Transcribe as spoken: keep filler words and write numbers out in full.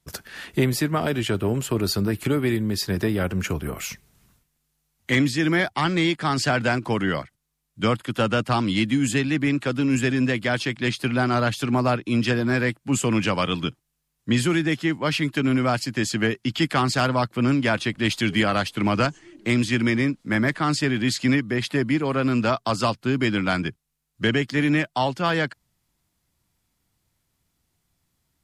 Emzirme ayrıca doğum sonrasında kilo verilmesine de yardımcı oluyor. Emzirme anneyi kanserden koruyor. Dört kıtada tam yedi yüz elli bin kadın üzerinde gerçekleştirilen araştırmalar incelenerek bu sonuca varıldı. Missouri'deki Washington Üniversitesi ve iki Kanser Vakfı'nın gerçekleştirdiği araştırmada emzirmenin meme kanseri riskini beşte bir oranında azalttığı belirlendi. Bebeklerini altı aya